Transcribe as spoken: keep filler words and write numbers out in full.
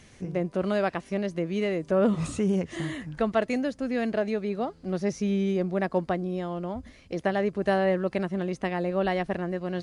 de entorno, de vacaciones, de vida, de todo. Sí, exacto. Compartiendo estudio en Radio Vigo, no sé si en buena compañía o no, está la diputada del Bloque Nacionalista Galego, Laia Fernández. Buenos